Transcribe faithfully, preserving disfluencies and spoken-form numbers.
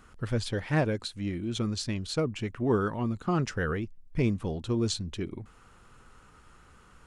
Professor Haddock's views on the same subject were, on the contrary, painful to listen to.